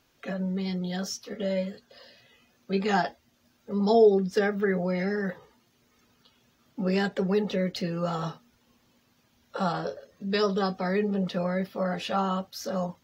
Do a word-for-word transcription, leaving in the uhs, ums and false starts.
gun me in yesterday. We got molds everywhere. We got the winter to uh, uh, build up our inventory for our shop, so